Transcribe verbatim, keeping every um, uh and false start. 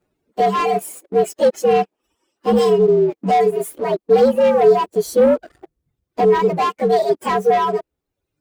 they had us this picture, and then there was this like laser where you had to shoot, and on the back of it, it tells where all the